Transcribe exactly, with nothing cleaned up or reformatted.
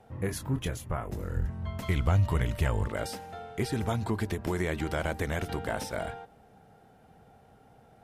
Escuchas Power. El banco en el que ahorras es el banco que te puede ayudar a tener tu casa.